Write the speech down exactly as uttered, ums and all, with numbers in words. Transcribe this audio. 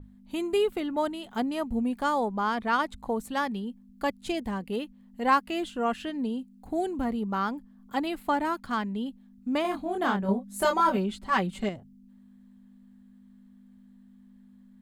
હિન્દી ફિલ્મોની અન્ય ભૂમિકાઓમાં રાજ ખોસલાની કચ્ચે ધાગે, રાકેશ રોશનની ખૂન ભરી માંગ અને ફરાહ ખાનની મૈં હૂં નાનો સમાવેશ થાય છે.